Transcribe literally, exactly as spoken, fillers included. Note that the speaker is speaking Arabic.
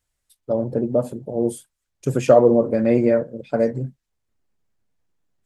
لو انت ليك بقى في البحوث، تشوف الشعاب المرجانية والحاجات دي.